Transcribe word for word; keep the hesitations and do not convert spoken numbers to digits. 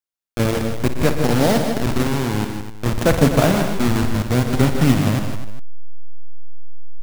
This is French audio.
euh, cette performance euh, s'accompagne d'un film.